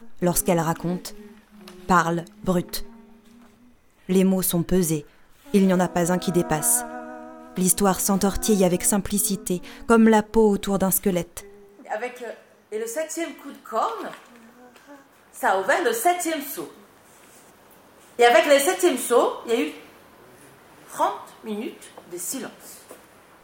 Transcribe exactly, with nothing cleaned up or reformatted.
lorsqu'elle raconte, parle brut. Les mots sont pesés, il n'y en a pas un qui dépasse. L'histoire s'entortille avec simplicité, comme la peau autour d'un squelette. Avec, euh, et le septième coup de corne, ça a ouvert le septième saut. Et avec le septième saut, il y a eu trente minutes de silence.